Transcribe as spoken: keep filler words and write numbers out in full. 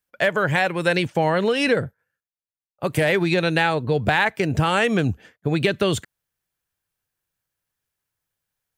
ever had with any foreign leader. Okay, we're going to now go back in time, and can we get those